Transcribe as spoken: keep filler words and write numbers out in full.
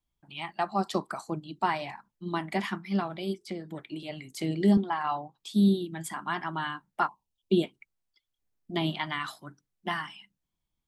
เนี้ยแล้วพอจบกับคนนี้ไปอะมันก็ทำให้เราได้เจอบทเรียนหรือเจอเรื่องราวที่มันสามารถเอามาปรับเปลี่ยนในอนาคตได้อะ